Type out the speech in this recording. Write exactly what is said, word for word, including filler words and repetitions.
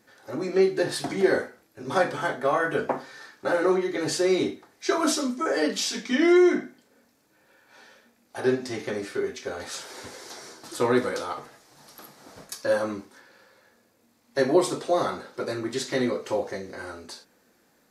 And we made this beer in my back garden. Now I know you're going to say, show us some footage, Saku! I didn't take any footage, guys. Sorry about that. Um, it was the plan, but then we just kind of got talking and